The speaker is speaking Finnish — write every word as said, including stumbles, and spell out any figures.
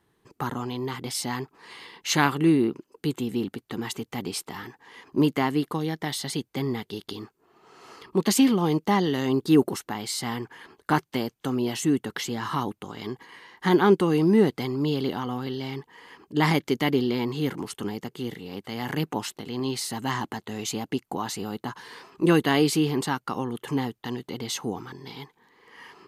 Paronin nähdessään Charlie piti vilpittömästi tädistään, mitä vikoja tässä sitten näkikin. Mutta silloin tällöin kiukuspäissään, katteettomia syytöksiä hautoen, hän antoi myöten mielialoilleen, lähetti tädilleen hirmustuneita kirjeitä ja reposteli niissä vähäpätöisiä pikkuasioita, joita ei siihen saakka ollut näyttänyt edes huomanneen.